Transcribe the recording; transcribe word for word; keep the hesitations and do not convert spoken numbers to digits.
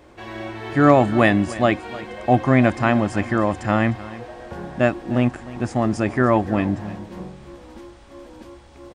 Hero of Winds, like Ocarina of Time was the Hero of Time. That Link, this one's the Hero of Wind.